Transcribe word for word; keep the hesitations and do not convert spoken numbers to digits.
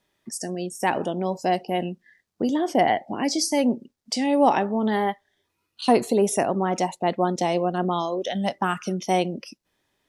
and we settled on Norfolk and we love it. But I just think, do you know what? I want to hopefully sit on my deathbed one day when I'm old and look back and think,